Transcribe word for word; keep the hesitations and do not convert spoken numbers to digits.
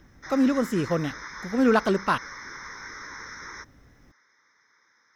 ก็มีลูกกันสี่คนเนี่ยกูก็ไม่รู้รักกันหรือเปล่า